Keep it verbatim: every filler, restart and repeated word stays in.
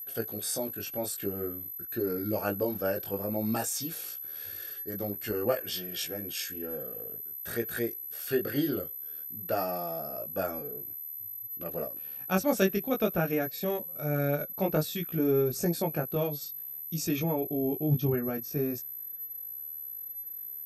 fait qu'on sent que je pense que, que leur album va être vraiment massif. Et donc, euh, ouais, je suis euh, très, très fébrile d'à... Ben, euh, ben voilà. Asma, ça a été quoi, toi, ta réaction euh, quand tu as su que le cinq cent quatorze, il s'est joint au, au Joyride? C'est...